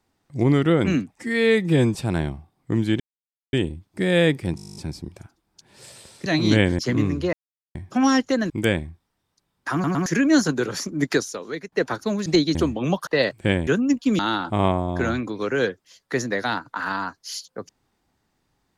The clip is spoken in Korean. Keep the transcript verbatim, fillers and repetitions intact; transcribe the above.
오늘은 음. 꽤 괜찮아요. 음질이 꽤 괜찮습니다. 그냥 이 네네. 재밌는 음. 게 통화할 때는 네. 방송 들으면서 늘어, 느꼈어. 왜 그때 박성훈 씨인데 이게 네. 좀 먹먹할 때 네. 이런 느낌이야. 어... 그런 그거를 그래서 내가 아